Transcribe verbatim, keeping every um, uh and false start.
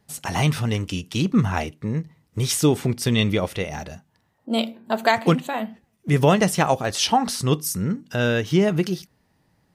allein von den Gegebenheiten nicht so funktionieren wie auf der Erde. Nee, auf gar keinen Und Fall. Wir wollen das ja auch als Chance nutzen, äh, hier wirklich